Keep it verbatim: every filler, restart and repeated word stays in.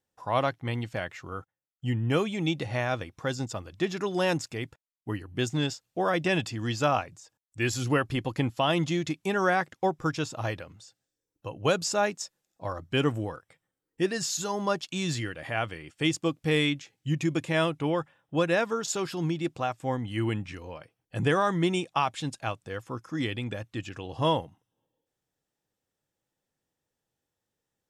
product manufacturer, you know you need to have a presence on the digital landscape where your business or identity resides. This is where people can find you to interact or purchase items. But websites are a bit of work. It is so much easier to have a Facebook page, YouTube account, or whatever social media platform you enjoy. And there are many options out there for creating that digital home.